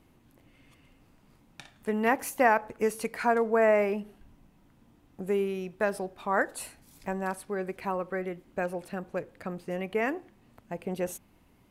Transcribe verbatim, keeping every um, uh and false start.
The next step is to cut away the bezel part, and that's where the calibrated bezel template comes in again. I can just